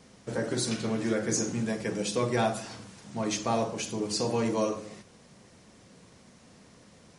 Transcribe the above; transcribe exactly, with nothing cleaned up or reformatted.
Köszöntöm a gyülekezet minden kedves tagját, ma is Pál apostol szavaival.